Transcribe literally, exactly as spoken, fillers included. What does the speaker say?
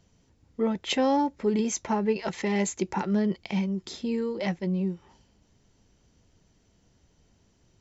Rochor Police Public Affairs Department and Kew Avenue